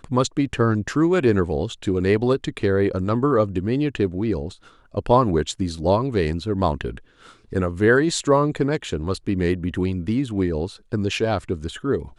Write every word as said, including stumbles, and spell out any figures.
must be turned true at intervals to enable it to carry a number of diminutive wheels upon which these long vanes are mounted, and a very strong connection must be made between these wheels and the shaft of the screw.